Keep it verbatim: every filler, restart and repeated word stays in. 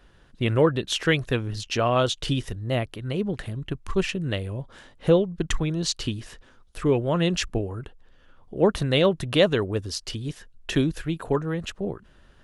The inordinate strength of his jaws, teeth, and neck enabled him to push a nail held between his teeth through a one-inch board, or to nail together with his teeth two three-quarter inch boards.